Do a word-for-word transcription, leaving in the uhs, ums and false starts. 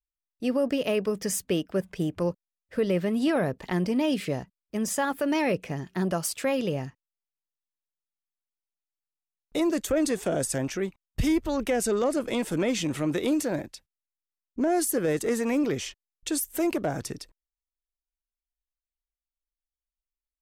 You will be able to speak with people who live in Europe and in Asia, in South America and Australia. In the twenty-first century, people get a lot of information from the internet. Most of it is in English. Just think about it.